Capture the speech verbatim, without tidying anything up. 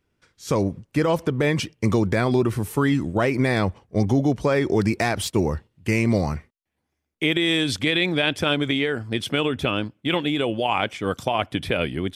So get off the bench and go download it for free right now on Google Play or the App Store. Game on. It is getting that time of the year. It's Miller time. You don't need a watch or a clock to tell you. It's